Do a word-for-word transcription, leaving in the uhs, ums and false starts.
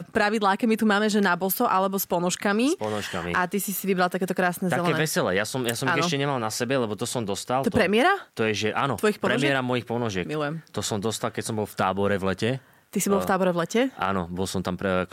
pravidlá, aké my tu máme, že na boso alebo s ponožkami. S ponožkami. A ty si si vybral takéto krásne zelené. Také veselé. Ja som, ja som ich ešte nemal na sebe, lebo to som dostal. To, to premiéra? To je, že áno, premiéra mojich ponožiek. Milujem. To som dostal, keď som bol v tábore v lete. Ty si bol v tábore v lete? Áno, bol som tam pre